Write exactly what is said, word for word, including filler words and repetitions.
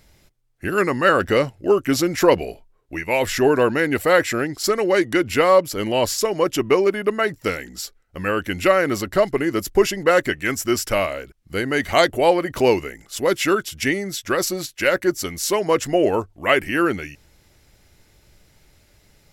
Here in America, work is in trouble. We've offshored our manufacturing, sent away good jobs, and lost so much ability to make things. American Giant is a company that's pushing back against this tide. They make high-quality clothing, sweatshirts, jeans, dresses, jackets, and so much more right here in the